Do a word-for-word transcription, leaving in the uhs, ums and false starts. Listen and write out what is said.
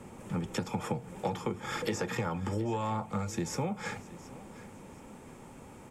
avec quatre enfants entre eux. Et ça crée un brouhaha incessant.